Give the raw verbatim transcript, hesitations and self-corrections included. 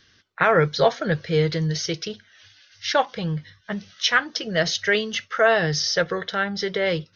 Arabs often appeared in the city, shopping and chanting their strange prayers several times a day.